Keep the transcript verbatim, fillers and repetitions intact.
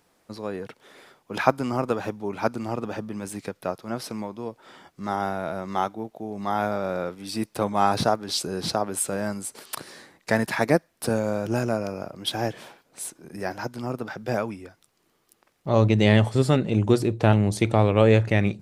صغير، ولحد النهارده بحبه، ولحد النهارده بحب المزيكا بتاعته. ونفس الموضوع مع مع جوكو ومع فيجيتا ومع شعب الس- شعب السايانز. كانت حاجات آه، لا لا لا لا مش عارف، بس يعني لحد النهارده بحبها قوي يعني. اه جدا، يعني خصوصا الجزء بتاع الموسيقى على رأيك يعني.